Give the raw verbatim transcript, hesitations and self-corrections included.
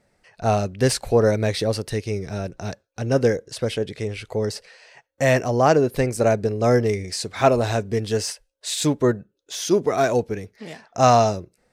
Uh, this quarter, I'm actually also taking uh, uh, another special education course. And a lot of the things that I've been learning, subhanAllah, have been just super, super eye-opening. Yeah. Uh,